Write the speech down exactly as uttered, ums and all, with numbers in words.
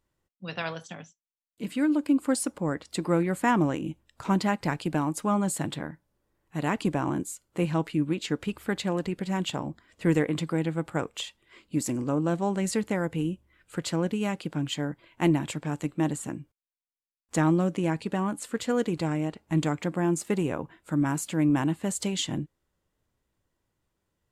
with our listeners. If you're looking for support to grow your family, contact AccuBalance Wellness Center. At AccuBalance, they help you reach your peak fertility potential through their integrative approach, using low-level laser therapy, fertility acupuncture, and naturopathic medicine. Download the AccuBalance Fertility Diet and Doctor Brown's video for mastering manifestation